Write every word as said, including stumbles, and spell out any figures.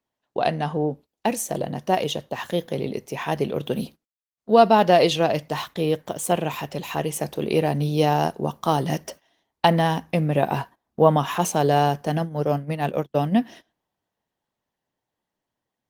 وأنه أرسل نتائج التحقيق للاتحاد الأردني. وبعد إجراء التحقيق صرحت الحارسة الإيرانية وقالت: أنا امرأة وما حصل تنمر من الأردن